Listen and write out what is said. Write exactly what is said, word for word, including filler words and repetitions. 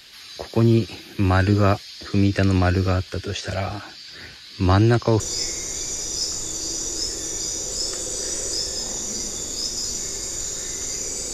ここに丸が、踏み板の丸があったとしたら、真ん中を